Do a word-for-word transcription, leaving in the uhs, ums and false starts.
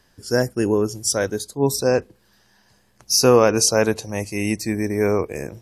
exactly what was inside this tool set. So I decided to make a YouTube video and